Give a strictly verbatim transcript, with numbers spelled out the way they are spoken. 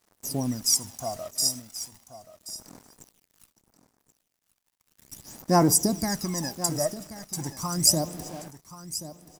Performance of products. Performance of products. Now to step back a minute now to, that, to the concept, to the concept